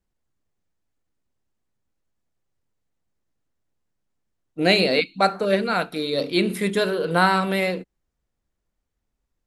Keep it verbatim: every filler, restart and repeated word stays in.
नहीं, एक बात तो है ना कि इन फ्यूचर ना हमें